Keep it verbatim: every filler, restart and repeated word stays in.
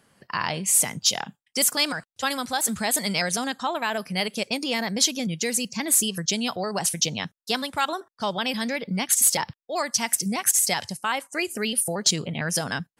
I sent ya. Disclaimer, twenty-one plus and present in Arizona, Colorado, Connecticut, Indiana, Michigan, New Jersey, Tennessee, Virginia, or West Virginia. Gambling problem? Call one eight hundred next step or text NEXT STEP to five three three four two in Arizona.